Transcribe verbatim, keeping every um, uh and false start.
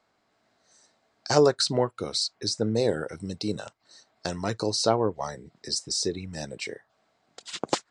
Alex Morcos is the mayor of Medina and Michael Sauerwein is the city manager.